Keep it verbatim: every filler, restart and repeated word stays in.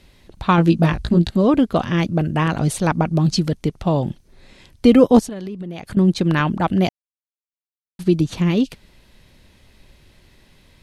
ផលវិបាកធ្ងន់ធ្ងរឬក៏អាចបណ្ដាលឲ្យស្លាប់បាត់បង់ជីវិតទៀតផងទារកអូស្ត្រាលីម្នាក់ក្នុងចំណោមដប់នាក់វិនិច្ឆ័យ